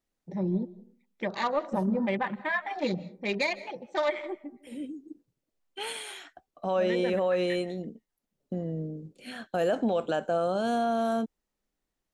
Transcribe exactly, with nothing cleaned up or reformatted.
Thấy kiểu ao ước giống như mấy bạn khác ấy, thấy ghét ấy. Thôi mà bây giờ hồi phải hồi ừm, hồi lớp một là tớ